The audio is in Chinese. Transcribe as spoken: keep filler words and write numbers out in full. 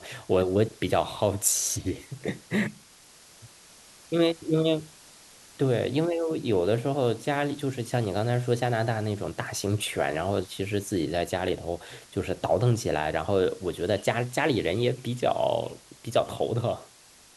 我我比较好奇，因为因为对，因为有的时候家里就是像你刚才说加拿大那种大型犬，然后其实自己在家里头就是倒腾起来，然后我觉得家家里人也比较比较头疼。